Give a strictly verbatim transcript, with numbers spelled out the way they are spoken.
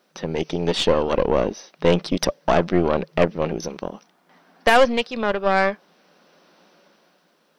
to making the show what it was. Thank you to everyone, everyone who's involved. That was Nikki Motobar.